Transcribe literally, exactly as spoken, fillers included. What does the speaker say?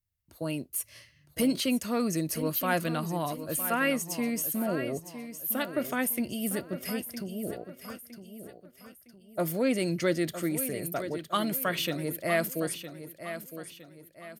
point. Pinching toes into a five and a half, a size too small, sacrificing ease it would take to walk. Avoiding dreaded creases that would unfreshen his Air Force.